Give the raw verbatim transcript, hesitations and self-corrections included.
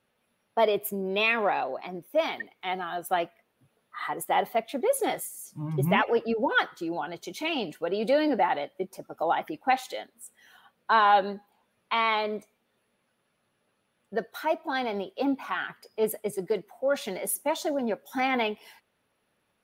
but it's narrow and thin. And I was like, how does that affect your business? Mm-hmm. Is that what you want? Do you want it to change? What are you doing about it? The typical I P questions. Um, and the pipeline and the impact is, is a good portion, especially when you're planning.